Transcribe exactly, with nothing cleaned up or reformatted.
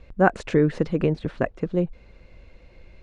"That's true," said Higgins reflectively.